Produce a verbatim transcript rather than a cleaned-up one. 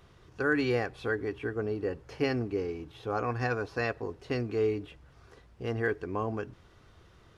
thirty amp circuit, you're going to need a ten gauge. So I don't have a sample of ten gauge in here at the moment.